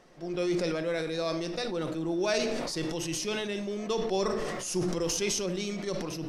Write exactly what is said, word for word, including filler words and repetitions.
punto de vista del valor agregado ambiental, bueno, que Uruguay se posicione en el mundo por sus procesos limpios, por sus